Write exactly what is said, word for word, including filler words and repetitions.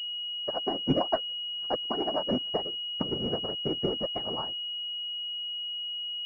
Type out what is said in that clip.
Got that mark. A twenty eleven study from the University of Georgia analyzed